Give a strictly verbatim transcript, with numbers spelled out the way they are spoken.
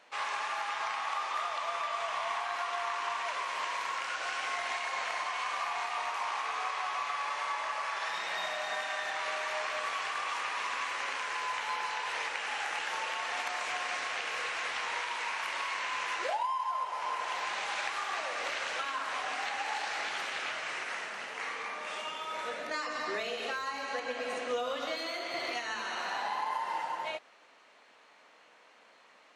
Great, guys, like an explosion.